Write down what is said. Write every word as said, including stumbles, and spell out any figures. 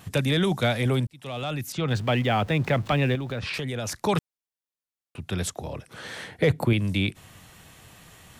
di De Luca e lo intitola La lezione sbagliata. In campagna De Luca sceglie la scorsa tutte le scuole e quindi